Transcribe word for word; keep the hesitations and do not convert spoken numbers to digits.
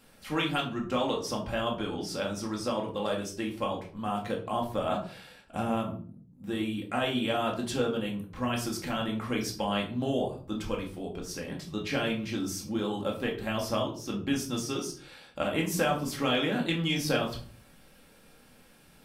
three hundred dollars on power bills as a result of the latest default market offer. Um, The A E R determining prices can't increase by more than twenty-four percent. The changes will affect households and businesses uh, in South Australia, in New South